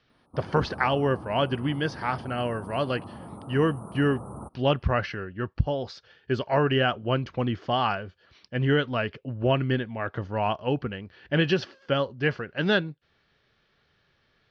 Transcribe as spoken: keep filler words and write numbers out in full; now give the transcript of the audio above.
the first hour of Raw? Did we miss half an hour of Raw? Like, your your blood pressure, your pulse is already at one twenty-five, and you're at like one minute mark of Raw opening, and it just felt different. And then